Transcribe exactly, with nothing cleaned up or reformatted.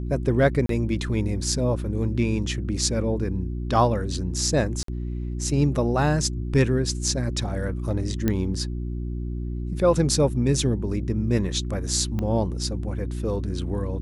that the reckoning between himself and Undine should be settled in dollars and cents seemed the last bitterest satire on his dreams. He felt himself miserably diminished by the smallness of what had filled his world.